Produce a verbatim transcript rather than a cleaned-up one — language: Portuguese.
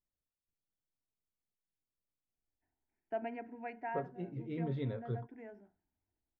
Também aproveitar Pronto, i- eh, o i- tempo imagina, na por exemplo, natureza.